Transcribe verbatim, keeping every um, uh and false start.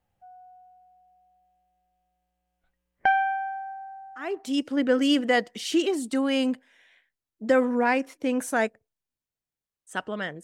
I deeply believe that she is doing the right things, like supplements,